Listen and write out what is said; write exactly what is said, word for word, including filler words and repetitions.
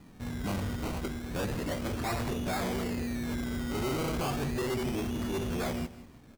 That's the constant battle. We're going to stop it there to this situation.